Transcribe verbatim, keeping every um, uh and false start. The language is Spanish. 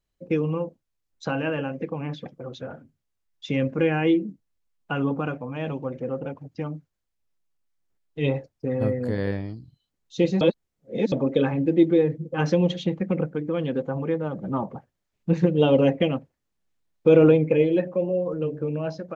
que uno sale adelante con eso, pero o sea, siempre hay algo para comer o cualquier otra cuestión. Ok. Este, sí, sí, eso, porque la gente tipo, hace muchos chistes con respecto a baño, te estás muriendo de hambre. No, pues, la verdad es que no. Pero lo increíble es como lo que uno hace